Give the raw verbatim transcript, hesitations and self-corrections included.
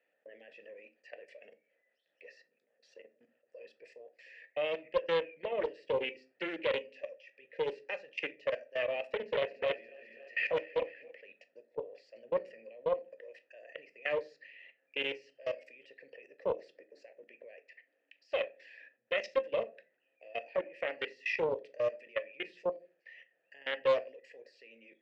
an imaginary telephone. I guess you've seen those before. Um, but the moral of the story is do get in touch, because as a tutor there are things that I can do to help you complete the course. And the one thing that I want above uh, anything else is uh, for you to complete the course, because that would be great. So, best of luck. I uh, hope you found this short uh, video useful, and uh, I look forward to seeing you